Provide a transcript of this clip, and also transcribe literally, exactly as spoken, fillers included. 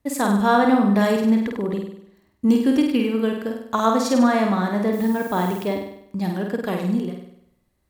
സംഭാവന ഉണ്ടായിരുന്നിട്ട് കൂടി നികുതി കിഴിവുകൾക്ക് ആവശ്യമായ മാനദണ്ഡങ്ങൾ പാലിക്കാൻ ഞങ്ങൾക്ക് കഴിഞ്ഞില്ല.